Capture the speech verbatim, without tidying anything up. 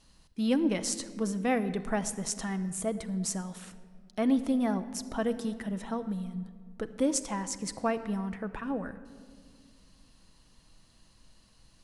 The youngest was very depressed this time and said to himself, "Anything else Puddocky could have helped me in, but this task is quite beyond her power."